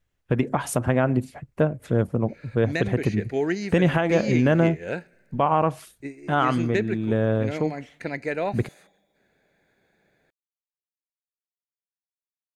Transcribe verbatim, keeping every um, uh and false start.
فدي احسن حاجه عندي في حته في في نق- في في الحته دي. Membership or تاني even حاجه ان being انا here بعرف i- isn't اعمل biblical. آه، You know, am شغل I, can I get off?